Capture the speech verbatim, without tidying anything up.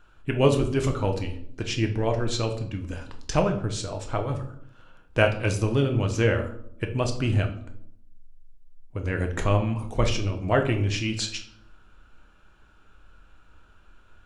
It was with difficulty that she had brought herself to do that, telling herself, however, that as the linen was there, it must be hemmed. When there had come a question of marking the sheets,